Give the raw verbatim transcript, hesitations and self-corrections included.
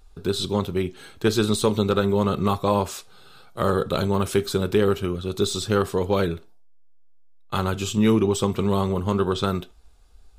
This is going to be, this isn't something that I'm going to knock off or that I'm going to fix in a day or two. I said, this is here for a while. And I just knew there was something wrong one hundred percent.